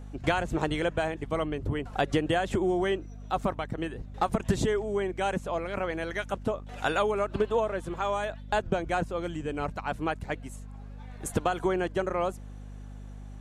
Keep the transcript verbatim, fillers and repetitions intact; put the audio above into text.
gaaris maxaan igala baahan development weyn ajendayaasha ugu weyn afar baa kamid ah afarta shay ugu weyn gaaris oo laga rabo in laga qabto al-awwal horta mid u horeysa maxaa waaye aad baan gaaris uga liidanaa horta caafimaadka xaqiis istibaalka weyna general